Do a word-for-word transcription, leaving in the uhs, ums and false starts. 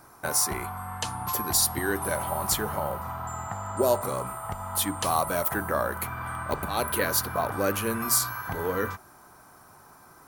Nessie, to the spirit that haunts your home. Welcome to Bob After Dark, a podcast about legends, lore,